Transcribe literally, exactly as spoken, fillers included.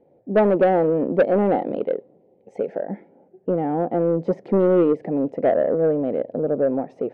then again, the internet made it safer, you know, and just communities coming together really made it a little bit more safe